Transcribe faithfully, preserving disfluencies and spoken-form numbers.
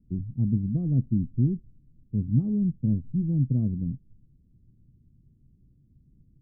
aby zbadać jej płód, poznałem straszliwą prawdę.